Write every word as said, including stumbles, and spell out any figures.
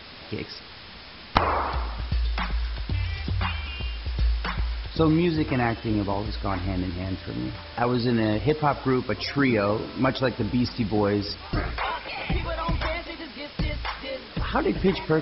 gigs. So music and acting have always gone hand in hand for me. I was in a hip-hop group, a trio, much like the Beastie Boys. How did Pitch Perfect